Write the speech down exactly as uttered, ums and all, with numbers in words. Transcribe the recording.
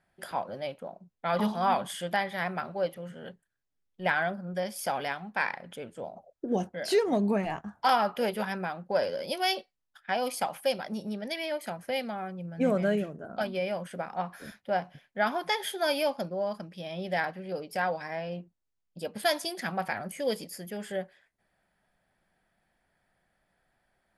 烤的那种，然后就很好吃，哦、但是还蛮贵，就是两人可能得小两百这种。哇，这么贵啊！啊，对，就还蛮贵的，因为还有小费嘛。你你们那边有小费吗？你们那有的边是？呃，有的。也有是吧？哦，对。然后但是呢，也有很多很便宜的呀，就是有一家我还也不算经常吧，反正去过几次，就是